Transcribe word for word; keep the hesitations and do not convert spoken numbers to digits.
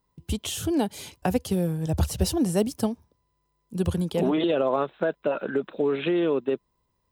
Pitchoun, avec euh, la participation des habitants de Bruniquel. Oui, alors en fait, le projet au départ,